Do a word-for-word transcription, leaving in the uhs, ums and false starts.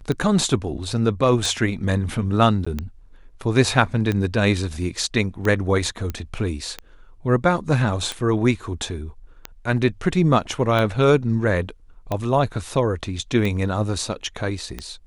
The constables and the Bow Street men from London, for this happened in the days of the extinct red waistcoated police, were about the house for a week or two, and did pretty much what I have heard and read of like authorities doing in other such cases.